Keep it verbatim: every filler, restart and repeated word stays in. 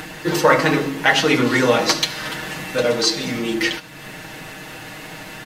before I kind of actually even realized that I was unique.